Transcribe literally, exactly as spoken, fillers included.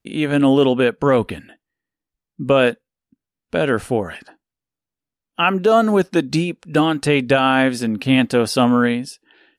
even a little bit broken, but better for it. I'm done with the deep Dante dives and Canto summaries.